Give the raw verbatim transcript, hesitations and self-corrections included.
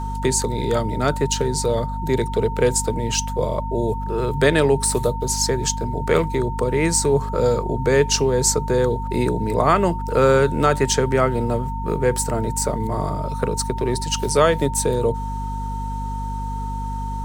pisali javni natječaj za direktore predstavništva u Beneluxu, dakle sa sjedištem u Belgiji, u Parizu, u Beču, u S A D-u i u Milanu. Natječaj je objavljen na web stranicama Hrvatske turističke zajednice.